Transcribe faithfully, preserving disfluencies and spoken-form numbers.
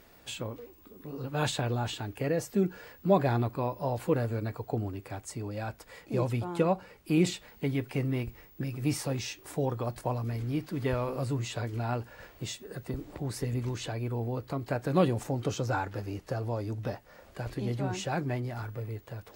a vásárlásán keresztül magának a, a Forevernek a kommunikációját javítja, és egyébként még, még vissza is forgat valamennyit, ugye az újságnál, és hát én húsz évig újságíró voltam, tehát nagyon fontos az árbevétel, valljuk be. Tehát, hogy így egy van. Újság mennyi árbevételt